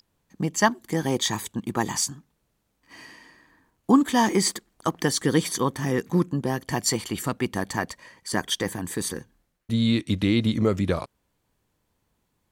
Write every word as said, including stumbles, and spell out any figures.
mitsamt Gerätschaften überlassen. Unklar ist, ob das Gerichtsurteil Gutenberg tatsächlich verbittert hat, sagt Stefan Füssel. Die Idee, die immer wieder